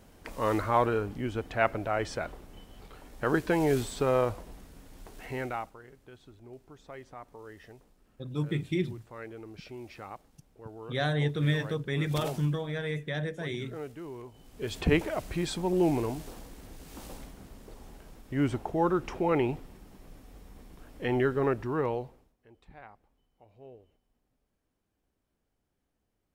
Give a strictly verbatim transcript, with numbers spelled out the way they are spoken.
on how to use a tap and die set. Everything is uh, hand operated. This is no precise operation as you would find in a machine shop. Where we're यार ये तो मैं तो पहली बार सुन रहा हूँ यार, ये क्या रहता है ये? What you're going to do is take a piece of aluminum, use a quarter twenty, and you're going to drill and tap a hole.